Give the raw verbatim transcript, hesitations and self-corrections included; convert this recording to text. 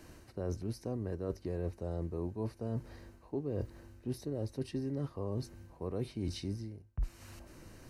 از دوستم مداد گرفتم. به او گفتم خوبه، دوستت از تو چیزی نخواست؟ خوراکی چیزی؟